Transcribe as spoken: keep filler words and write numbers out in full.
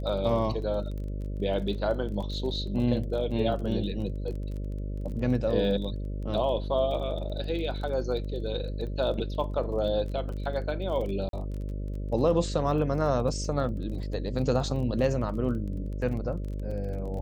آآ آه. كده بيع بيتعمل مخصوص المكان إمم، ده إمم، بيعمل إمم، إمم. الإيفنتات دي. جامد أوي آآ والله، آه. آه، فهي حاجة زي كده، أنت بتفكّر تعمل حاجة تانية والّا؟ والله بُص يا معلم، أنا بس أنا ب محت الإيفنت ده عشان لازم أعمله الترم ده، آآ